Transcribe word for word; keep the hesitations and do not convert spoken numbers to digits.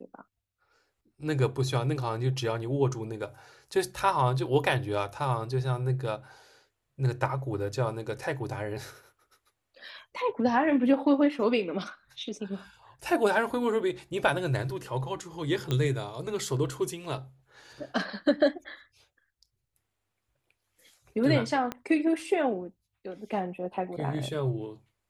对吧？那个不需要，那个好像就只要你握住那个，就是他好像就我感觉啊，他好像就像那个那个打鼓的叫那个太鼓达人。太鼓达人不就挥挥手柄的吗？事情吗？太鼓达人挥挥手柄，你把那个难度调高之后也很累的啊，那个手都抽筋了，有对吧点像 Q Q 炫舞有的感觉，太鼓达？Q Q 人。炫舞，